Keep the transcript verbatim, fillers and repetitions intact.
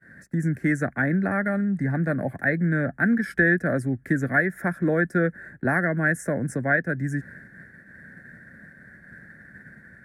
diesen Käse einlagern. Die haben dann auch eigene Angestellte, also Käsereifachleute, Lagermeister und so weiter, die sich